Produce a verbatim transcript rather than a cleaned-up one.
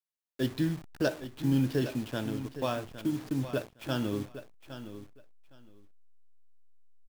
A duplex communication channel requires two simplex channels.